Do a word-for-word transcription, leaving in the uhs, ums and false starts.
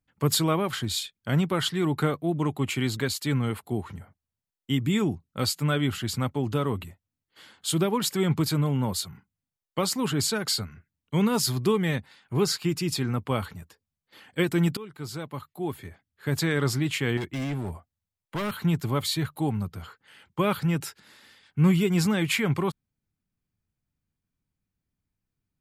Поцеловавшись, они пошли рука об руку через гостиную в кухню. И Билл, остановившись на полдороги, с удовольствием потянул носом. «Послушай, Саксон, у нас в доме восхитительно пахнет. Это не только запах кофе, хотя я различаю и его. Пахнет во всех комнатах. Пахнет, ну я не знаю чем, просто...»